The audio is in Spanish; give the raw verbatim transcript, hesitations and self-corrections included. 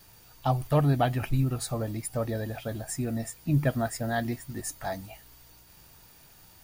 Autor de varios libros sobre la historia de las relaciones internacionales de España.